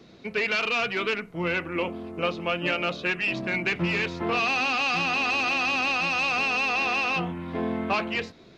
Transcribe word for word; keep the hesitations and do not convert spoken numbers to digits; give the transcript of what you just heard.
Y la radio del pueblo, las mañanas se visten de fiesta. Aquí está.